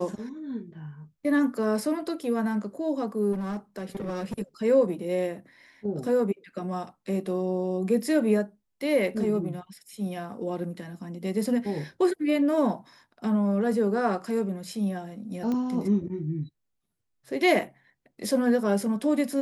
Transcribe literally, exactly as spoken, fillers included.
そうなんだ。で、なんか、その時は、なんか、紅白のあった人は火曜日で、おう。火曜日っていうか、まあ、えっと、月曜日やって、火曜日のうんうん。朝深夜終わるみたいな感じで、で、それ、おう。星野源の、あの、ラジオが火曜日の深夜にやああ、ってんです。うんうんうん。それで、その、だから、その当日